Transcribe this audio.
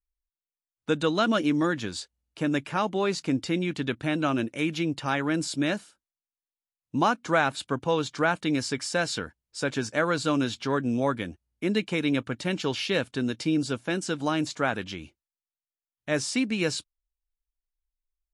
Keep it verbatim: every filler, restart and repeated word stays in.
The dilemma emerges: can the Cowboys continue to depend on an aging Tyron Smith? Mock drafts propose drafting a successor, such as Arizona's Jordan Morgan, indicating a potential shift in the team's offensive line strategy. As C B S